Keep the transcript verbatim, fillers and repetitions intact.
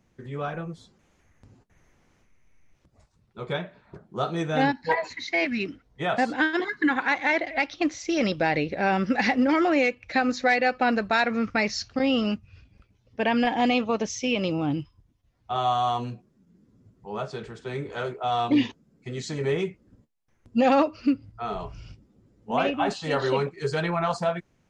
review items? Okay, let me then. Uh, Pastor Shavy. Yes. Um, I'm having a, I, I, I can't see anybody. Um, normally it comes right up on the bottom of my screen, but I'm not unable to see anyone. Um, well, that's interesting. Uh, um, can you see me? No. Oh. Well, I, I see everyone. Should... Is anyone else having